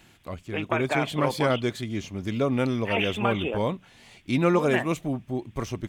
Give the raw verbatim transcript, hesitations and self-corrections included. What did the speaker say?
Όχι, κύριε Λικουρέτση, έχει σημασία να το εξηγήσουμε. Δηλώνουν ένα λογαριασμό, λοιπόν. Είναι ο λογαριασμός ναι. που, που προσωπικά